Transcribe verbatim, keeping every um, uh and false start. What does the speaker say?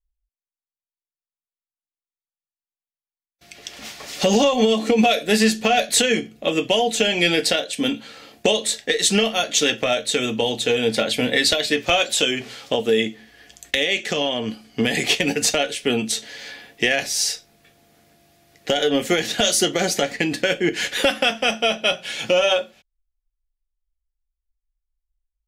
Hello and welcome back. This is part two of the ball turning attachment, but it's not actually part two of the ball turning attachment, it's actually part two of the acorn making attachment. Yes, that, I'm afraid that's the best I can do. uh,